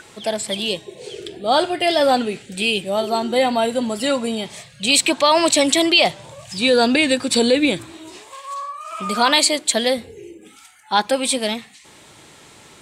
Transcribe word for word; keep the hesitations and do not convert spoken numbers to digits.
तरफ सजी है लाल पटेल अजान भाई जी। यार अजान भाई हमारी तो मज़े हो गई हैं जी। इसके पाँव में छन छन भी है जी अजान भाई, देखो छल्ले भी हैं। दिखाना इसे छल्ले, हाथों पीछे करें।